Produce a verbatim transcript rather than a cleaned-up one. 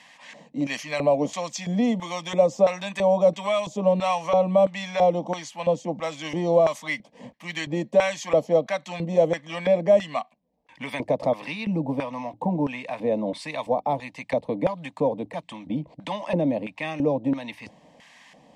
Il est finalement ressorti libre de la salle d'interrogatoire selon Narval Mabila, le correspondant sur place de V O A Afrique. Plus de détails sur l'affaire Katumbi avec Lionel Gaïma. Le vingt-quatre avril, le gouvernement congolais avait annoncé avoir arrêté quatre gardes du corps de Katumbi, dont un Américain, lors d'une manifestation.